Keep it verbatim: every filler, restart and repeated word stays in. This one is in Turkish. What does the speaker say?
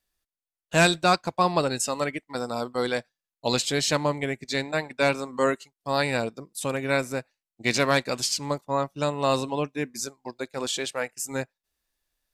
Herhalde daha kapanmadan, insanlara gitmeden abi böyle alışveriş yapmam gerekeceğinden giderdim Burger King falan yerdim. Sonra biraz da gece belki atıştırmak falan filan lazım olur diye bizim buradaki alışveriş merkezine